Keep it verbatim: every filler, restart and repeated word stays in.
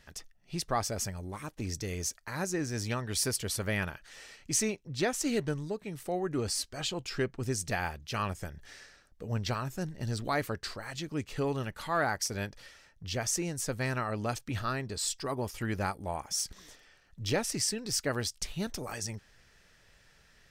He's processing a lot these days, as is his younger sister, Savannah. You see, Jesse had been looking forward to a special trip with his dad, Jonathan. But when Jonathan and his wife are tragically killed in a car accident, Jesse and Savannah are left behind to struggle through that loss. Jesse soon discovers tantalizing